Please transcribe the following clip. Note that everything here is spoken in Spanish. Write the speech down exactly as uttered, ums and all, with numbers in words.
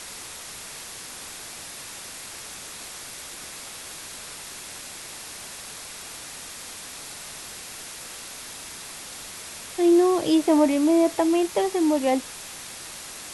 Ay, no, y se murió inmediatamente o se murió al